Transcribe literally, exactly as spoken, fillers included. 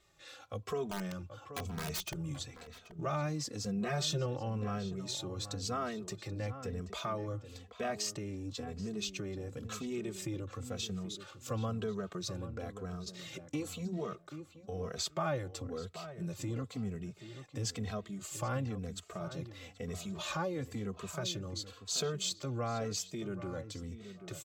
A program of Maestro Music. Rise is a national online resource designed to connect and empower backstage and administrative and creative theater professionals from underrepresented backgrounds. If you work or aspire to work in the theater community, this can help you find your next project. And if you hire theater professionals, search the Rise Theater Directory to